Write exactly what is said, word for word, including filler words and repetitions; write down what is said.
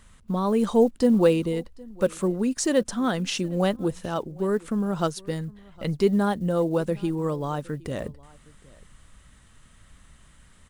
Molly hoped and waited, but for weeks at a time she went without word from her husband and did not know whether he were alive or dead.